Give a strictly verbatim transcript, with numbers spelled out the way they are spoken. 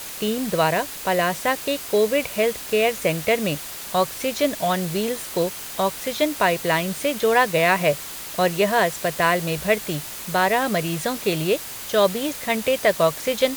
team द्वारा पलासा के Covid health care centre में ऑक्सीजन ऑन व्हील्स को ऑक्सीजन पाइपलाइन से जोड़ा गया है और यह अस्पताल में भर्ती बारह मरीजों के लिए चौबीस घंटे तक ऑक्सीजन